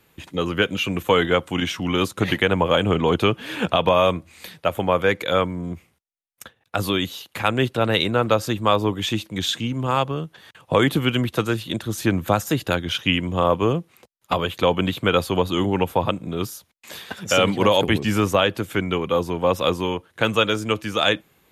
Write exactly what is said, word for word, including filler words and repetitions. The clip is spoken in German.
Also wir hatten schon eine Folge gehabt, wo die Schule ist. Könnt ihr gerne mal reinhören, Leute. Aber davon mal weg. Ähm, also ich kann mich daran erinnern, dass ich mal so Geschichten geschrieben habe. Heute würde mich tatsächlich interessieren, was ich da geschrieben habe. Aber ich glaube nicht mehr, dass sowas irgendwo noch vorhanden ist. ist ähm, oder ob ich diese Seite finde oder sowas. Also kann sein, dass ich noch diese alten